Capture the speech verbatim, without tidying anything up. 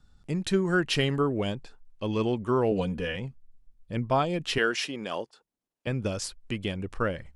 Into her chamber went a little girl one day, and by a chair she knelt, and thus began to pray.